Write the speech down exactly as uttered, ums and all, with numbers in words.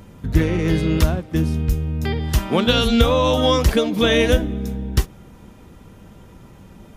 Days like this, when there's no one complaining,